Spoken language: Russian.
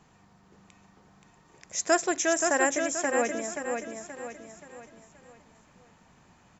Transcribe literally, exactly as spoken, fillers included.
что случилось в Саратове сегодня